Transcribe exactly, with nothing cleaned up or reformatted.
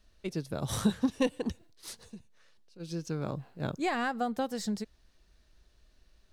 weet het wel. Zo zit er wel, ja. Ja, want dat is natuurlijk...